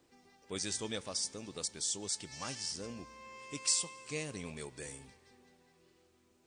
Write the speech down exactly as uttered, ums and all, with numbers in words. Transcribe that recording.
pois estou me afastando das pessoas que mais amo e que só querem o meu bem.